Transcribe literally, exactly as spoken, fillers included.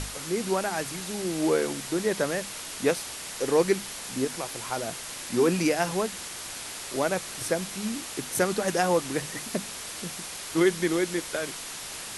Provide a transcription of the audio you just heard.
ميد وانا عزيزو والدنيا تمام. يس الراجل بيطلع في الحلقه يقول لي يا اهوج، وانا ابتسامتي ابتسامه واحد اهوج بجد. ودني الودن التاني.